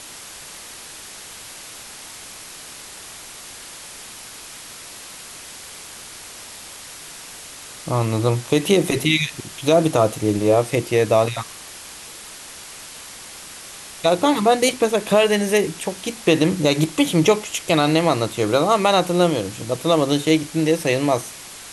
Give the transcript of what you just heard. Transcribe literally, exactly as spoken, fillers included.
Anladım. Fethiye, Fethiye güzel bir tatil yeri ya. Fethiye daha. Ya kanka ben de hiç mesela Karadeniz'e çok gitmedim. Ya gitmişim çok küçükken, annem anlatıyor biraz ama ben hatırlamıyorum şimdi. Hatırlamadığın şeye gittin diye sayılmaz.